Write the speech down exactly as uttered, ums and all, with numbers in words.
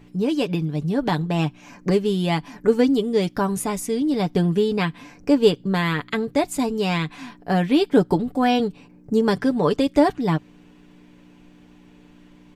nhớ gia đình và nhớ bạn bè. Bởi vì đối với những người con xa xứ như là Tường Vi nè, cái việc mà ăn Tết xa nhà uh, riết rồi cũng quen, nhưng mà cứ mỗi tới Tết là